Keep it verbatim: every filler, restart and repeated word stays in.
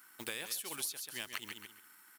d'air sur le circuit imprimé.